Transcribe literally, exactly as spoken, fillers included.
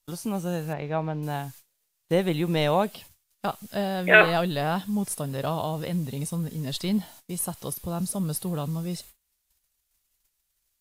Så sier jeg, ja, men det vil jo vi også. Ja, eh, vi er alle motstandere av endring sånn innerst inn. Vi setter oss på de samme stolene når vi